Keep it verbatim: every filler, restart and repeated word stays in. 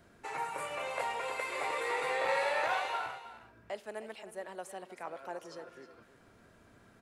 الفنان ملحم زين، اهلا وسهلا فيك عبر قناه الجد.